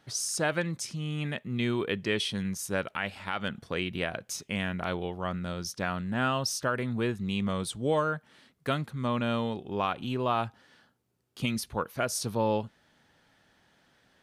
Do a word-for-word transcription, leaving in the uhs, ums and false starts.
seventeen new additions that I haven't played yet, and I will run those down now, starting with Nemo's War, Gunkamono, La Isla, Kingsport Festival,